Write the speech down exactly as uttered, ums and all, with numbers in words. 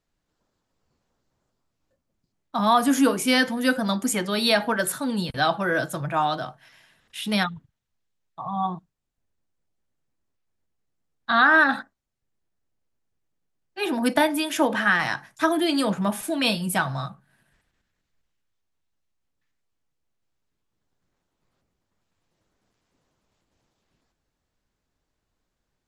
哦，就是有些同学可能不写作业，或者蹭你的，或者怎么着的，是那样吗？哦啊，为什么会担惊受怕呀？他会对你有什么负面影响吗？